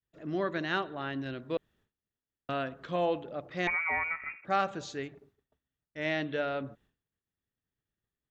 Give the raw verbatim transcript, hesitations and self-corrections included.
more of an outline than a book, uh, called A Pan Prophecy. And uh,